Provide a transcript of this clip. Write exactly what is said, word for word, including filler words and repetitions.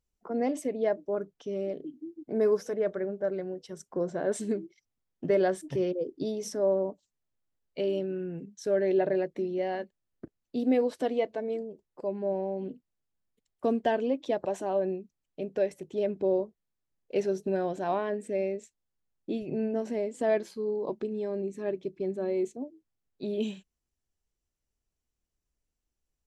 Con él sería porque me gustaría preguntarle muchas cosas de las que hizo, em, sobre la relatividad. Y me gustaría también como contarle qué ha pasado en, en todo este tiempo, esos nuevos avances, y no sé, saber su opinión y saber qué piensa de eso. Y